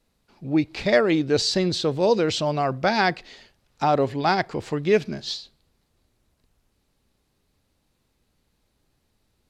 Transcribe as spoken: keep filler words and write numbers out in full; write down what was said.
We carry the sins of others on our back out of lack of forgiveness.